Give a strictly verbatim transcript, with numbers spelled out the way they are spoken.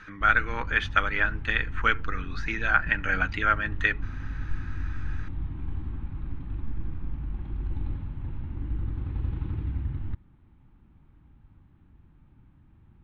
Sin embargo, esta variante fue producida en relativamente